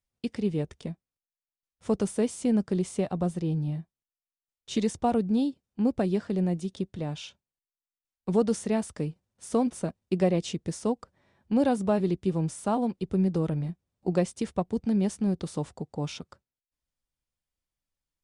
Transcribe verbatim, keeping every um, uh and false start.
и креветки. Фотосессии на колесе обозрения. Через пару дней мы поехали на дикий пляж. Воду с ряской, солнце и горячий песок мы разбавили пивом с салом и помидорами, угостив попутно местную тусовку кошек.